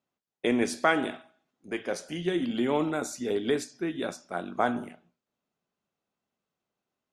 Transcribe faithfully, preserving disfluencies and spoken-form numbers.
En España, de Castilla y León hacia el este y hasta Albania.